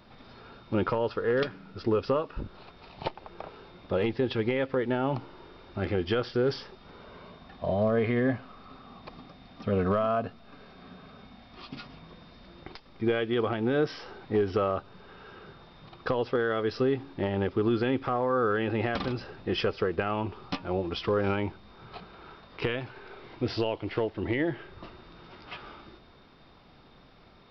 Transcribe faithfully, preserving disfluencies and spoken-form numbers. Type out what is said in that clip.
When it calls for air, this lifts up. About an eighth inch of a gap right now. I can adjust this all right here. Threaded rod. The idea behind this is uh, calls for air, obviously, and if we lose any power or anything happens, it shuts right down. I won't destroy anything. Okay, this is all controlled from here.